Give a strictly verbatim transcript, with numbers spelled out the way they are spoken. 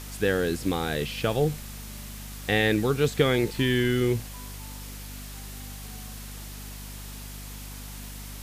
So there is my shovel. And we're just going to